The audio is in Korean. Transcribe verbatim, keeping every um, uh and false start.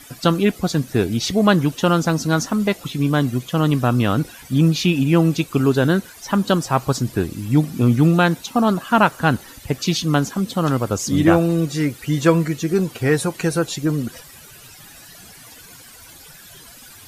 사 점 일 퍼센트, 이 십오만 육천 원 상승한 삼백구십이만 육천 원인 반면 임시 일용직 근로자는 삼 점 사 퍼센트, 육만 천 원 하락한 백칠십만 삼천 원을 받았습니다. 일용직, 비정규직은 계속해서 지금